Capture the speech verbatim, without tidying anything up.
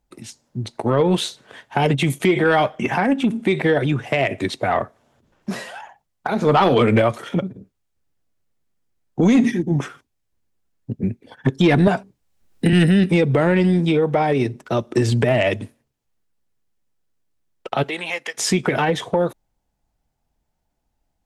It's, it's gross. How did you figure out? How did you figure out you had this power? That's what I want to know. We, yeah, I'm not. Hmm yeah, burning your body up is bad. Uh, then he had that secret ice quirk.